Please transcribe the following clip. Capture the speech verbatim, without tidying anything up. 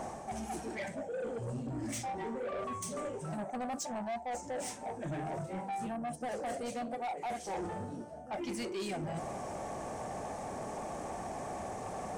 この街もね、こうやっていろんな人がこうやってイベントがあると活気づいていいよね。